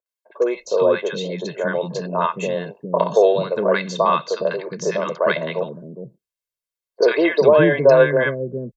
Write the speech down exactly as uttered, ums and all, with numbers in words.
cleat, so, so I just used a Dremel to notch in a hole in the right spot so that it would sit on the right angle. So here's the wiring diagram.